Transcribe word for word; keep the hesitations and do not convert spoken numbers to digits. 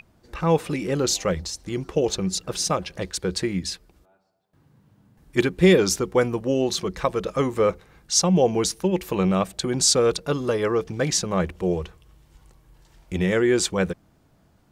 powerfully illustrates the importance of such expertise. It appears that when the walls were covered over, someone was thoughtful enough to insert a layer of masonite board. In areas where the